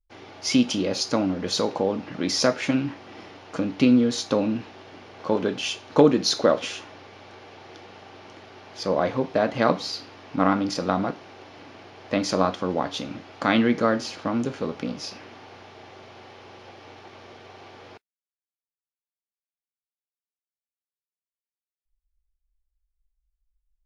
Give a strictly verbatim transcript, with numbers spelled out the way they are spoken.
C T S tone, or the so-called reception continuous tone coded, coded squelch. So I hope that helps. Maraming salamat. Thanks a lot for watching. Kind regards from the Philippines.